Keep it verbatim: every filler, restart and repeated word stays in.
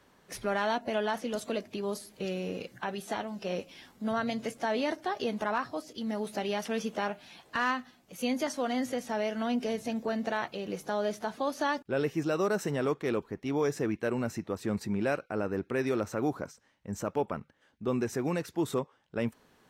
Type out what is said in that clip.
explorada, pero las y los colectivos eh, avisaron que nuevamente está abierta y en trabajos, y me gustaría solicitar a Ciencias Forenses saber, ¿no?, en qué se encuentra el estado de esta fosa. La legisladora señaló que el objetivo es evitar una situación similar a la del predio Las Agujas, en Zapopan, donde, según expuso, la información